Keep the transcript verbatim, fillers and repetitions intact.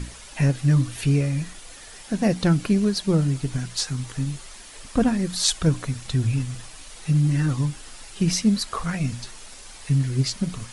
Have no fear. That donkey was worried about something, but I have spoken to him, and now he seems quiet and reasonable.